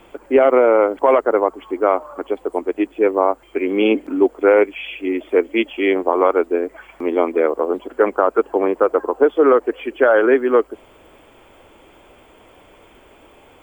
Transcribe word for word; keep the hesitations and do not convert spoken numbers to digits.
Iar școala care va câștiga această competiție va primi lucrări și servicii în valoare de un milion de euro. Încercăm ca atât comunitatea profesorilor cât și cea a elevilor